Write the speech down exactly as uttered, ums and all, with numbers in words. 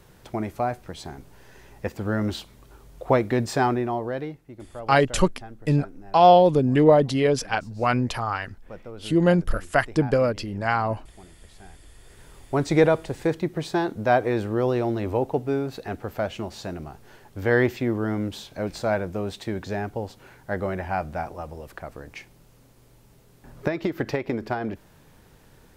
twenty-five percent. If the room's quite good sounding already, you can probably I took in all the new ideas at one time. Human perfectibility now. Once you get up to fifty percent, that is really only vocal booths and professional cinema. Very few rooms outside of those two examples are going to have that level of coverage. Thank you for taking the time to